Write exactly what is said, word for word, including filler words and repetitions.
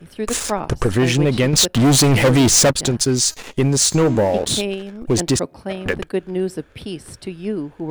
through the cross. The provision against using heavy substances in the snowballs was discarded. The good news of peace to you who